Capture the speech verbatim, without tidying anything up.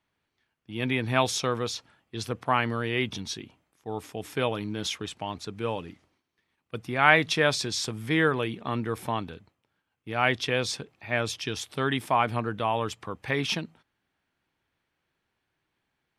The Indian Health Service is the primary agency for fulfilling this responsibility. But the I H S is severely underfunded. The I H S has just three thousand five hundred dollars per patient.